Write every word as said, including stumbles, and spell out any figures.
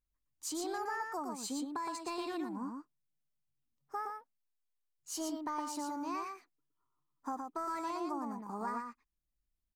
チームワークを心配しているの？ふん。心配性ね。北方連合の子は、